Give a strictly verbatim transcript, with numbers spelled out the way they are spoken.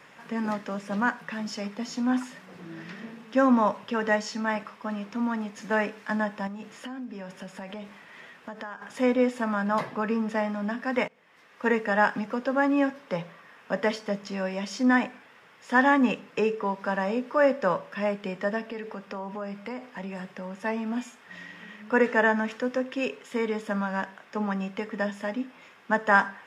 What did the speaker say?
天のお父様、感謝いたします。今日も兄弟姉妹ここに共に集い、あなたに賛美を捧げ、また聖霊様のご臨在の中で、これから御言葉によって私たちを養い、さらに栄光から栄光へと変えていただけることを覚えてありがとうございます。これからのひととき、聖霊様が共にいてくださり、また